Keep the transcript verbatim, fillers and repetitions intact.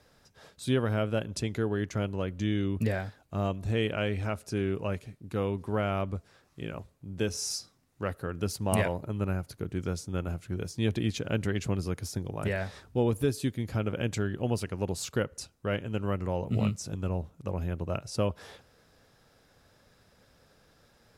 So you ever have that in Tinker where you're trying to like do, yeah. um, hey, I have to like go grab, you know, this record, this model, yeah. and then I have to go do this, and then I have to do this. And you have to each enter each one as like a single line. Yeah. Well, with this, you can kind of enter almost like a little script, right? And then run it all at mm-hmm. once, and that'll that'll handle that. So